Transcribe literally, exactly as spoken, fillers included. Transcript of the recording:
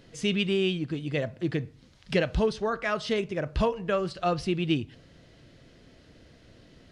C B D, you could you get a, you could get a post-workout shake to get a potent dose of C B D.